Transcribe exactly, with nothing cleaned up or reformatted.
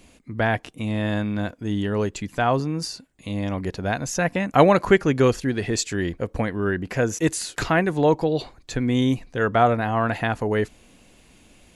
back in the early two thousands, and I'll get to that in a second. I want to quickly go through the history of Point Brewery because it's kind of local to me. They're about an hour and a half away